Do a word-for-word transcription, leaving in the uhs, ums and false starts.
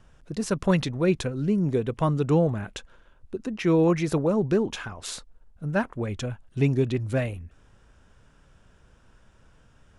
The disappointed waiter lingered upon the doormat, but the George is a well-built house, and that waiter lingered in vain.